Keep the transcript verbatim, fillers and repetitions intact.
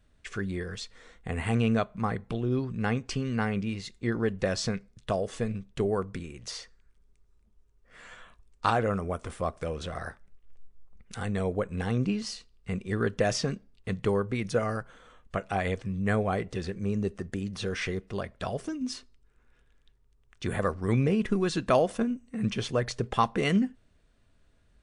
for years and hanging up my blue nineteen nineties iridescent dolphin door beads. I don't know what the fuck those are. I know what nineties and iridescent and door beads are, but I have no idea. Does it mean that the beads are shaped like dolphins? Do you have a roommate who is a dolphin and just likes to pop in?